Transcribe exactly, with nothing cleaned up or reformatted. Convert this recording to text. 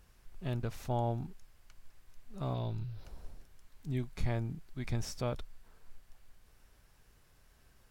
and the form um, you can we can start